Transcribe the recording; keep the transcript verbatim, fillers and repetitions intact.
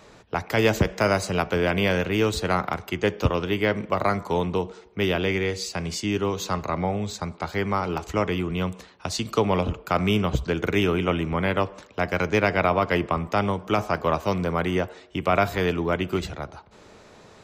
Las calles afectadas en la pedanía de Río serán Arquitecto Rodríguez, Barranco Hondo, Villalegre, San Isidro, San Ramón, Santa Gema, Las Flores y Unión, así como los caminos del Río y los Limoneros, la carretera Caravaca y Pantano, Plaza Corazón de María y paraje de Lugarico y Serrata.